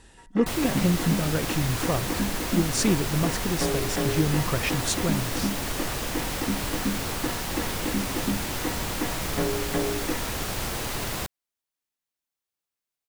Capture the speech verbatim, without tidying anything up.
Looking at him from directly in front, you will see that the muscular space gives you an impression of squareness.